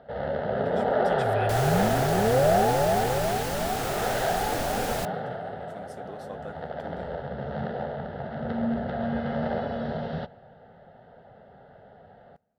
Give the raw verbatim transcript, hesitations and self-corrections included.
Que de velho. O fornecedor solta tudo.